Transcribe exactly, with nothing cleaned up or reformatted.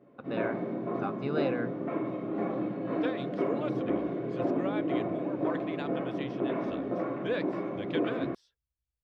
Up there. Talk to you later. Thanks for listening. Subscribe to get more marketing optimization insights. Mix the Convince.